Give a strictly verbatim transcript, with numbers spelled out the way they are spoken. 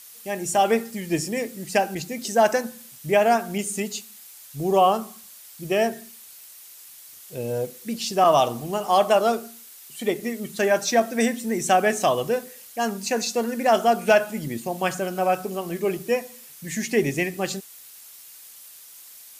Yani isabet yüzdesini yükseltmişti ki zaten bir ara Misic, Burak'ın bir de e, bir kişi daha vardı. Bunlar arda arda sürekli üç sayı atışı yaptı ve hepsinde isabet sağladı. Yani dış atışlarını biraz daha düzeltti gibi. Son maçlarına baktığımız zaman Euroleague'de düşüşteydi. Zenit maçın